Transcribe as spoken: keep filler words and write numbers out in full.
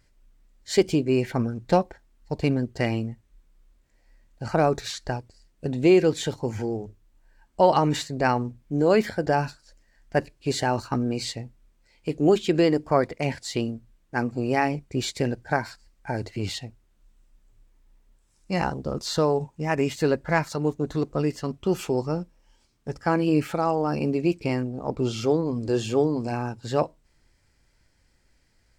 zit hij weer van mijn top tot in mijn tenen. De grote stad, het wereldse gevoel. O Amsterdam, nooit gedacht dat ik je zou gaan missen. Ik moet je binnenkort echt zien, dan kun jij die stille kracht uitwissen. Ja, dat zo, ja, die stille kracht, daar moet ik natuurlijk wel iets aan toevoegen. Het kan hier vooral in de weekend op de zon, de zon daar zo